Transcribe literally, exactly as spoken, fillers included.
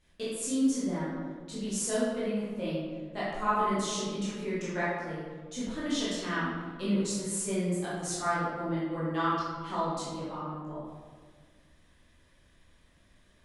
It seemed to them to be so fitting a thing that Providence should interfere directly to punish a town in which the sins of the Scarlet Woman were not held to be abominable.